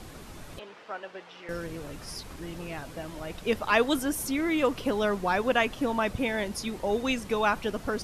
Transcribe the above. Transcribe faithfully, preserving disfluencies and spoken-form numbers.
in front of a jury, like, screaming at them, like, if I was a serial killer, why would I kill my parents? You always go after the person